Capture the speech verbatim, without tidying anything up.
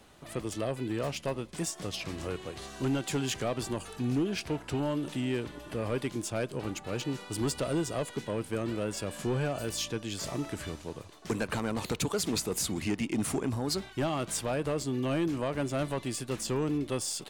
Für das laufende Jahr startet, ist das schon holprig. Und natürlich gab es noch null Strukturen, die der heutigen Zeit auch entsprechen. Das musste alles aufgebaut werden, weil es ja vorher als städtisches Amt geführt wurde. Und dann kam ja noch der Tourismus dazu. Hier die Info im Hause? Ja, zweitausendneun war ganz einfach die Situation, dass